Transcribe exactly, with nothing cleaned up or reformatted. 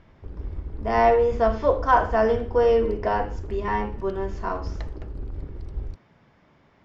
there is a food court selling Kueh Rengas behind Burnell's house